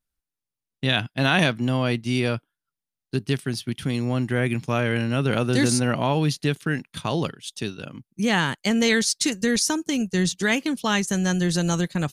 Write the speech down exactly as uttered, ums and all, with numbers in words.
Yeah, and I have no idea the difference between one dragonfly and another, other there's, than they're always different colors to them. Yeah, and there's two. There's something. There's dragonflies, and then there's another kind of